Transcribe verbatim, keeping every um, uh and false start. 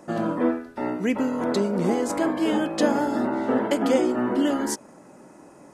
Rebooting his computer again, blues.